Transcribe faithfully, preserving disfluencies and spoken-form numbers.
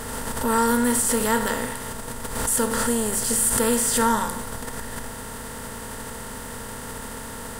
We're all in this together. So please, just stay strong.